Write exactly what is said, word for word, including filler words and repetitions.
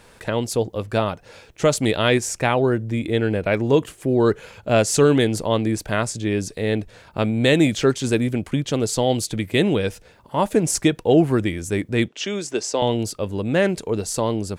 counsel of God. Trust me, I scoured the internet. I looked for uh, sermons on these passages, and uh, many churches that even preach on the Psalms to begin with often skip over these. They they choose the songs of lament or the songs of